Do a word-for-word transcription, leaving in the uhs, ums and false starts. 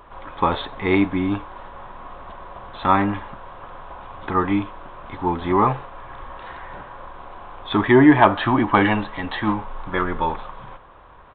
plus A B sine thirty equals zero. So here you have two equations and two variables.